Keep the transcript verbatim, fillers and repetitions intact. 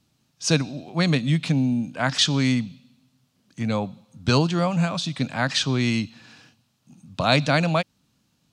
said, wait a minute, you can actually, you know, build your own house. You can actually buy dynamite.